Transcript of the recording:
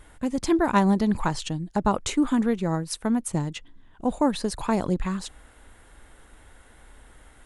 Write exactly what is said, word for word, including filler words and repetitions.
By the timber island in question, about two hundred yards from its edge, a horse is quietly pasturing.